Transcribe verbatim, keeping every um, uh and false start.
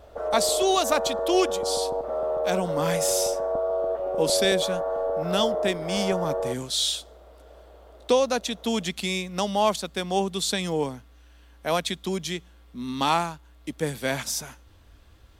As suas atitudes eram mais. Ou seja, não temiam a Deus. Toda atitude que não mostra temor do Senhor é uma atitude má e perversa.